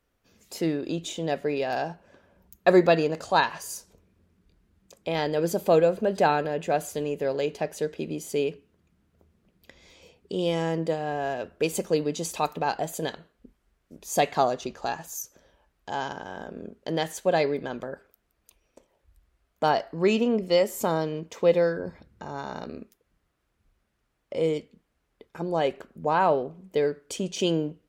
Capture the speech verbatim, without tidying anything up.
to each and every, uh, everybody in the class. And there was a photo of Madonna dressed in either latex or P V C. And uh, basically we just talked about S and M, psychology class. Um, and that's what I remember. But reading this on Twitter, um, it, I'm like, wow, they're teaching